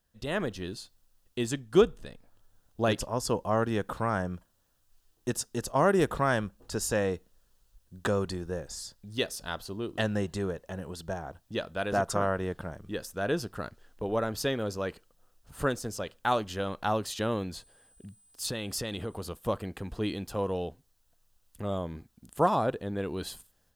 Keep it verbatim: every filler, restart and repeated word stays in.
damages is a good thing. Like, it's also already a crime. It's it's already a crime to say, go do this. Yes, absolutely. And they do it, and it was bad. Yeah, that is That's a crime. already a crime. Yes, that is a crime. But what I'm saying, though, is like, for instance, like Alex, jo- Alex Jones saying Sandy Hook was a fucking complete and total um, fraud and that it was